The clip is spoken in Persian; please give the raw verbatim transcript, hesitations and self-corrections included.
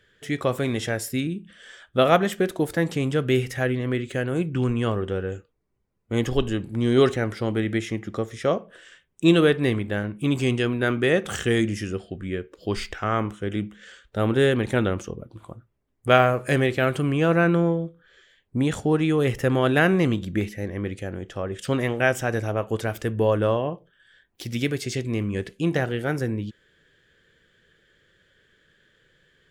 توی کافه نشستی و قبلش بهت گفتن که اینجا بهترین امریکنای دنیا رو داره. یعنی تو خود نیویورک هم شما بری بشینی تو کافی شاپ، اینو بهت نمیدن. اینی که اینجا میدن بهت خیلی چیز خوبیه، خوش‌طعم، خیلی در مورد امریکن دارم صحبت میکنم. و امریکن تو میارن و میخوری و احتمالاً نمیگی بهترین امریکنای تاریخ، چون انقدر سطح توقعات رفته بالا که دیگه به چشت نمیاد. این دقیقاً زندگی